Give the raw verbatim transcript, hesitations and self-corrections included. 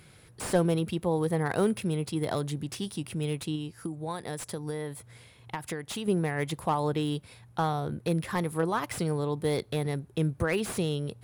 so many people within our own community, the L G B T Q community, who want us to live after achieving marriage equality um, in kind of relaxing a little bit and uh, embracing